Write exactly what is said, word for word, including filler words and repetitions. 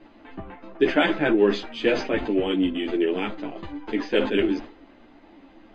The trackpad works just like the one you'd use on your laptop, except that it was